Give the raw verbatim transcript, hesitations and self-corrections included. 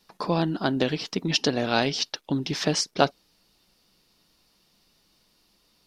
Popcorn an der richtigen Stelle reicht, um die Festplatte